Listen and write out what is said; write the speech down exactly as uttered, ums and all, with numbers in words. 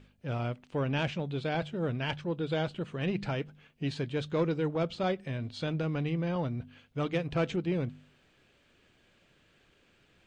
Uh, for a national disaster or a natural disaster for any type, he said just go to their website and send them an email, and they'll get in touch with you and